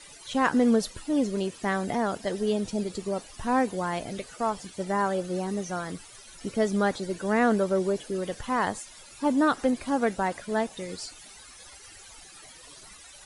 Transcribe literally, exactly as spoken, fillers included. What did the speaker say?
Chapman was pleased when he found out that we intended to go up to Paraguay and to cross the valley of the Amazon, because much of the ground over which we were to pass had not been covered by collectors.